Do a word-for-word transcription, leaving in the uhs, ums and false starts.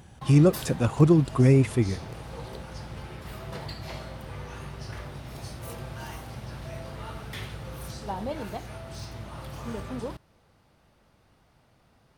He looked at the huddled grey figure. 라면인데? 근데 중국?